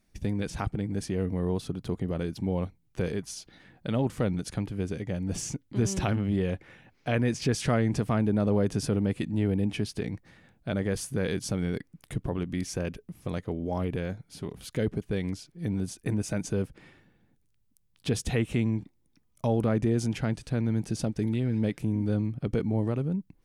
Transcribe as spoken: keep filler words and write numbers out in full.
thing that's happening this year, and we're all sort of talking about it. It's more that it's an old friend that's come to visit again this this mm. time of year, and it's just trying to find another way to sort of make it new and interesting. And I guess that it's something that could probably be said for like a wider sort of scope of things, in the in the sense of just taking old ideas and trying to turn them into something new and making them a bit more relevant.